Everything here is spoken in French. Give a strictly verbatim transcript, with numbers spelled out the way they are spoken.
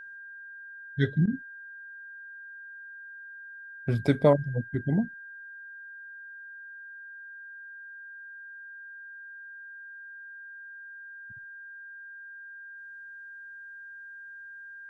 De comment? Je t'ai pas entendu comment?